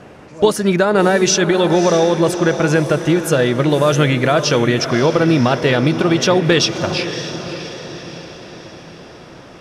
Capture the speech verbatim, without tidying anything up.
Posljednjih dana najviše je bilo govora o odlasku reprezentativca i vrlo važnog igrača u riječkoj obrani Mateja Mitrovića u Bešiktaš.